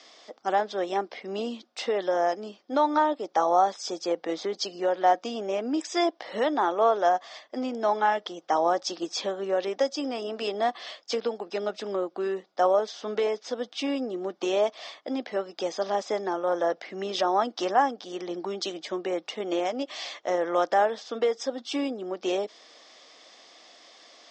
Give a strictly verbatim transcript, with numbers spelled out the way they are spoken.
Ranzo yang pumi chöla ni nongar ki tawa seje besu jig yorla di ne mixe phena lo la ni nongar ki tawa jigi cheg yori da jingne yimbi na jigdong gu gyangap jung gu tawa sumbe chab ju ni mu de ni phyo ki gesala se na lo la pumi rawang gelang gi lingun jig chombe thune ni lodar sumbe chab ju ni mu de